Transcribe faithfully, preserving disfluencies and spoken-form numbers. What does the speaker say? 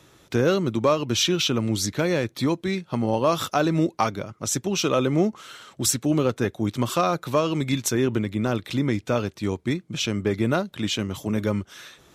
יותר, מדובר בשיר של המוזיקאי האתיופי המוערך אלמו אגה. הסיפור של אלמו הוא סיפור מרתק. הוא התמחה כבר מגיל צעיר בנגינה על כלי מיתר אתיופי בשם בגנה, כלי שמכונה גם